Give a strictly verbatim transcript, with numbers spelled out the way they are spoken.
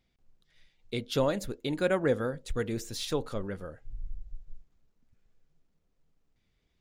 It joins with Ingoda River to produce the Shilka River.